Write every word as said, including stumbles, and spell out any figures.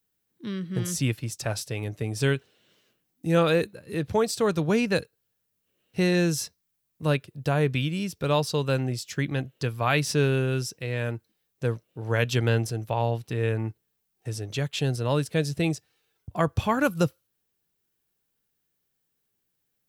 mm-hmm. and see if he's testing and things. There, you know, it it points toward the way that his like diabetes, but also then these treatment devices and the regimens involved in his injections and all these kinds of things are part of the